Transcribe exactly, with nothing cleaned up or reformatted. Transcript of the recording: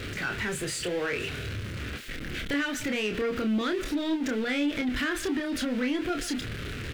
has the story. The House today broke a month-long delay and passed a bill to ramp up security